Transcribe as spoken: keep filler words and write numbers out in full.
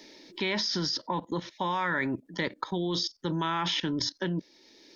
gases of the firing that caused the Martians in